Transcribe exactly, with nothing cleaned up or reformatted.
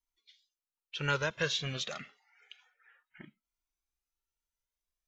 So now that piston is done.